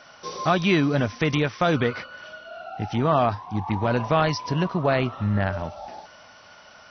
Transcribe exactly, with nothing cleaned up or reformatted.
Are you an ophidiophobic? If you are, you'd be well advised to look away now.